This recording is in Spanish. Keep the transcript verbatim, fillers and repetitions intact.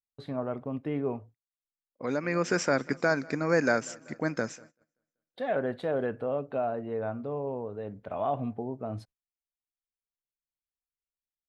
Sin hablar contigo. Hola amigo César, ¿qué tal? ¿Qué novelas? ¿Qué cuentas? Chévere, chévere, todo acá, llegando del trabajo, un poco cansado.